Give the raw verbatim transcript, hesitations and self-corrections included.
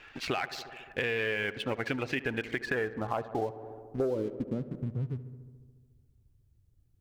slags. Øh, hvis man for eksempel har set den Netflix-serie med High Score, hvor øh,